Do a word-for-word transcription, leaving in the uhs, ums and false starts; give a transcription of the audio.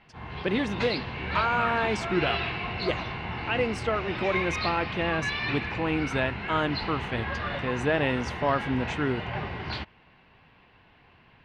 But here's the thing, I screwed up. Yeah, I didn't start recording this podcast with claims that I'm perfect, because that is far from the truth.